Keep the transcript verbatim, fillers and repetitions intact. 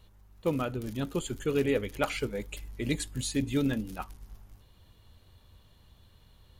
Thomas devait bientôt se quereller avec l'archevêque et l'expulser d'Ionannina.